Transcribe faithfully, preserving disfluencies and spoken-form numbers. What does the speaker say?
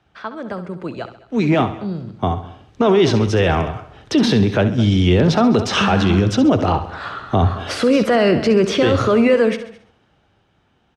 韩文当中不一样，不一样。嗯啊，那为什么这样了？这个是你看语言上的差距有这么大啊，所以在这个签合约的